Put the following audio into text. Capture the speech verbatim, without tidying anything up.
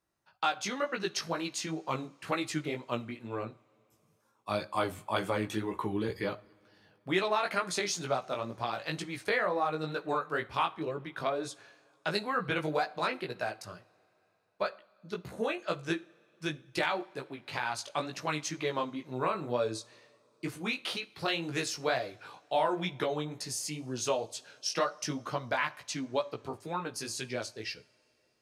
Uh, do you remember the twenty-two, un, twenty-two game unbeaten run? I I've, I vaguely recall it, yeah. We had a lot of conversations about that on the pod. And to be fair, a lot of them that weren't very popular because I think we were a bit of a wet blanket at that time. But the point of the the doubt that we cast on the twenty-two game unbeaten run was, if we keep playing this way, are we going to see results start to come back to what the performances suggest they should?